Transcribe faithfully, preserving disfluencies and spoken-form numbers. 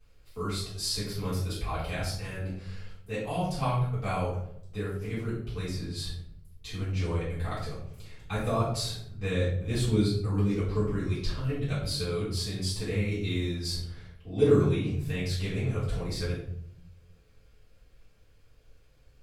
first six months of this podcast, and they all talk about their favorite places to enjoy a cocktail. I thought that this was a really appropriately timed episode since today is literally Thanksgiving of twenty seventeen.